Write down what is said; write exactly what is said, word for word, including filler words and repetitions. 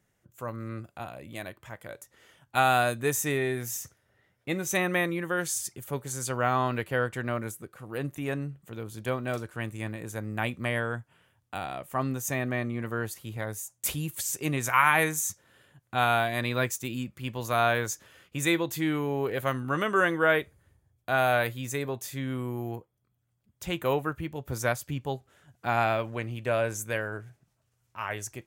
from uh, Yannick Paquette. Uh, this is in the Sandman universe. It focuses around a character known as the Corinthian. For those who don't know, the Corinthian is a nightmare uh, from the Sandman universe. He has teeths in his eyes, uh, and he likes to eat people's eyes. He's able to, if I'm remembering right, uh, he's able to take over people, possess people. Uh, when he does, their eyes get